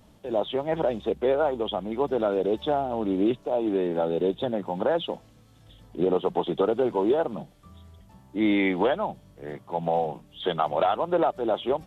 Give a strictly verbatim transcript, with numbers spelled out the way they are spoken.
Relación Efraín Cepeda y los amigos de la derecha uribista y de la derecha en el Congreso y de los opositores del gobierno. Y bueno, eh, como se enamoraron de la apelación,